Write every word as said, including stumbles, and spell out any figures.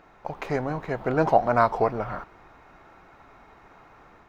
โอเคไม่โอเคเป็นเรื่องของอนาคตเหรอฮะ